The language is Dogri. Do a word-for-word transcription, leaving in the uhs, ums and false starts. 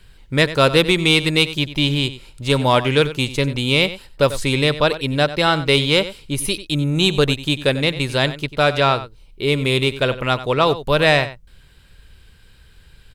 में कदें बी मेद नेईं कीती ही जे माड्यूलर किचन दियें तफसीलें पर इन्ना ध्यान देइयै इस्सी इन्नी बरीकी कन्नै डिजाइन कीता जाग। एह् मेरी कल्पना कोला उप्पर ऐ!